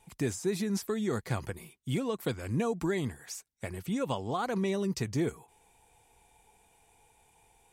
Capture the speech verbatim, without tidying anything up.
decisions for your company. You look for the no-brainers. And if you have a lot of mailing to do,